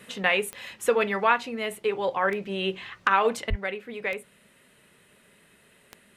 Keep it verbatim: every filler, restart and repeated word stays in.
merchandise. So when you're watching this, it will already be out and ready for you guys.